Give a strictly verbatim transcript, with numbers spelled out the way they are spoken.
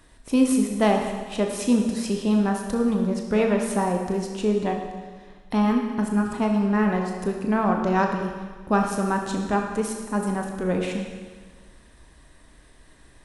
Since his death, she had seemed to see him as turning his braver side to his children, and as not having managed to ignore the ugly quite so much in practice as in aspiration.